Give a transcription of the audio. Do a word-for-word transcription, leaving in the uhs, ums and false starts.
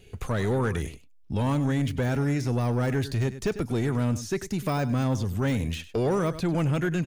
priority. Long-range batteries allow riders to hit typically around sixty-five miles of range or up to one hundred